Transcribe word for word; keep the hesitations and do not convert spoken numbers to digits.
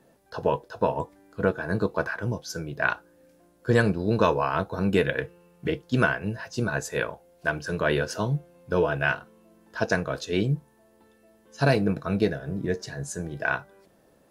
터벅터벅 걸어가는 것과 다름없습니다. 그냥 누군가와 관계를 맺기만 하지 마세요. 남성과 여성, 너와 나, 타장과 죄인. 살아있는 관계는 이렇지 않습니다.